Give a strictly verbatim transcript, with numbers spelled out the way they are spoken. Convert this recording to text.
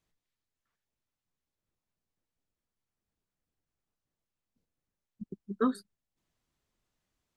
بص،